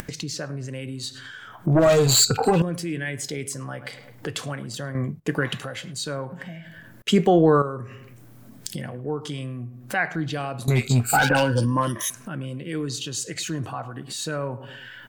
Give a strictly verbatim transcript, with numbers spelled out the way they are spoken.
sixties, seventies, and eighties was equivalent to the United States in like the twenties during the Great Depression. So okay. people were, you know, working factory jobs, making five dollars a month. I mean, it was just extreme poverty. So